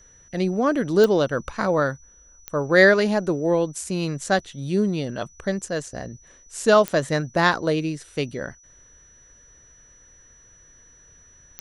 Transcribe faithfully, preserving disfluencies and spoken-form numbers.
and he wondered little at her power, for rarely had the world seen such union of princess and sylph as in that lady's figure.